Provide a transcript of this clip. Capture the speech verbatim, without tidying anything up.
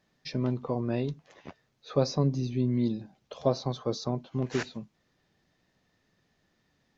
Chemin de Cormeilles, soixante-dix-huit mille trois cent soixante Montesson